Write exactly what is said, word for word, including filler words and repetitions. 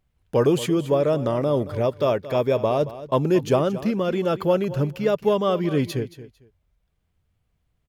પડોશીઓ દ્વારા નાણાં ઉઘરાવતા અટકાવ્યા બાદ અમને જાનથી મારી નાખવાની ધમકી આપવામાં આવી રહી છે.